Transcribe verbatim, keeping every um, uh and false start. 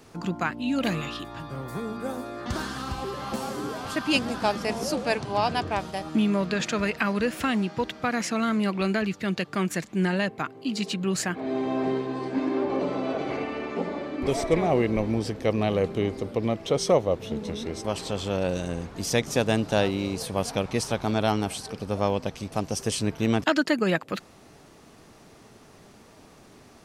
grupa Uriah Heep. Przepiękny koncert, super było, naprawdę. Mimo deszczowej aury fani pod parasolami oglądali w piątek koncert Nalepa i Dzieci Bluesa. Doskonały, no muzyka Nalepy to ponadczasowa przecież jest. Zwłaszcza, że i sekcja dęta, i Suwalska Orkiestra Kameralna, wszystko to dawało taki fantastyczny klimat. A do tego jak pod